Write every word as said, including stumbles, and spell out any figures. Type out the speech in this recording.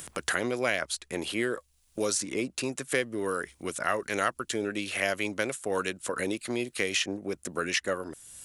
But time elapsed, and here was the eighteenth of February without an opportunity having been afforded for any communication with the British government.